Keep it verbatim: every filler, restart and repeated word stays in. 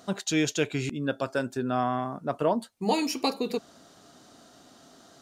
czy jeszcze jakieś inne patenty na, na prąd? W moim przypadku to